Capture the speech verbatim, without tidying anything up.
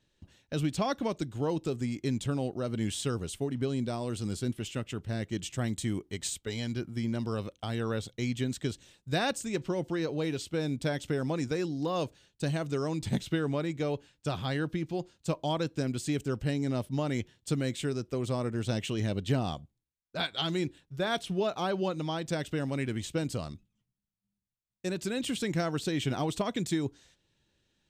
As we talk about the growth of the Internal Revenue Service, forty billion dollars in this infrastructure package trying to expand the number of I R S agents, because that's the appropriate way to spend taxpayer money. They love to have their own taxpayer money go to hire people, to audit them, to see if they're paying enough money to make sure that those auditors actually have a job. That, I mean, that's what I want my taxpayer money to be spent on. And it's an interesting conversation. I was talking to